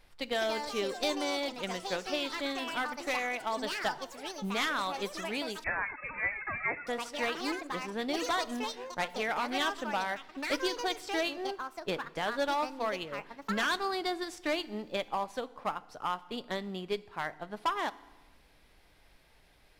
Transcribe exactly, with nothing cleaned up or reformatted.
to go to, to image, image, image rotation, arbitrary, all this stuff. It's really now it's really to straighten. This is a new button right here on the option bar. If you click straighten, it does it all for you. Not only does it straighten, it also crops off the unneeded part of the file.